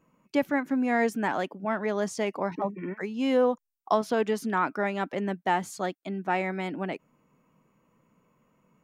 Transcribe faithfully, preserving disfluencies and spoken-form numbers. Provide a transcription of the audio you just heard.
different from yours and that like weren't realistic or healthy mm-hmm. for you. Also just not growing up in the best like environment when it